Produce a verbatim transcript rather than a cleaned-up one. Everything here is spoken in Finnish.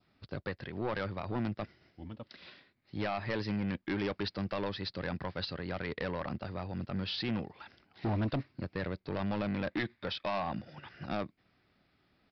Petri Vuorio, hyvää huomenta. Huomenta. Ja Helsingin yliopiston taloushistorian professori Jari Eloranta, hyvää huomenta myös sinulle. Huomenta. Ja tervetuloa molemmille Ykkösaamuun.